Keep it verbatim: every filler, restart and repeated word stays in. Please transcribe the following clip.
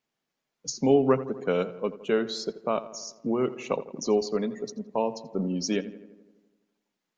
A small replica of Josafat's workshop is also an interesting part of the museum.